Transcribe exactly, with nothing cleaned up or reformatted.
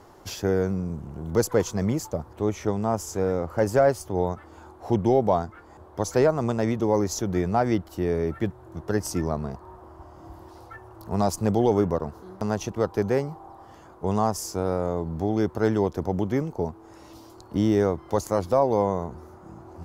Безпечне місто, тому що у нас хазяйство, худоба. Постійно ми навідувалися сюди, навіть під прицілами. У нас не було вибору. На четвертий день у нас були прильоти по будинку і постраждало